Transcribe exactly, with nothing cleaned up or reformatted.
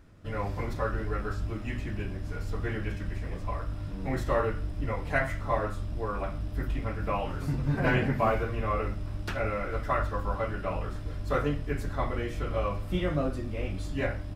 You know, when we started doing Red versus Blue, YouTube didn't exist, so video distribution was hard. Mm-hmm. When we started, you know, capture cards were like fifteen hundred dollars. Now you can buy them, you know, at a, at a electronics store for one hundred dollars. So I think it's a combination of... Theater modes in games. Yeah.